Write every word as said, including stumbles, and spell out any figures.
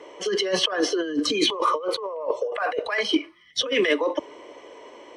之间算是技术合作伙伴的关系，所以美国不